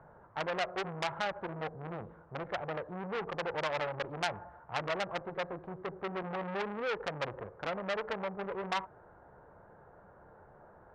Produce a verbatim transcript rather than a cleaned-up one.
adalah ummahatul mu'minin. Mereka adalah ibu kepada orang-orang yang beriman. Ha, dalam arti kata kita perlu memuliakan mereka kerana mereka mempunyai mak